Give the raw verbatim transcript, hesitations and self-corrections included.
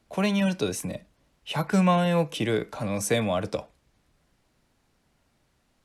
これによるとですね、ひゃくまんえんを切る可能性もあると。